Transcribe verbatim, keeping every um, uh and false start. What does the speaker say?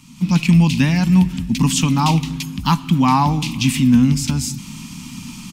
Para que o moderno, o profissional atual de finanças